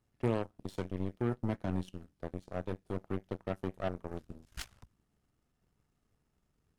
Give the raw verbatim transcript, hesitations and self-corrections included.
Del is a deliberate mechanism that is added to a cryptographic algorithm.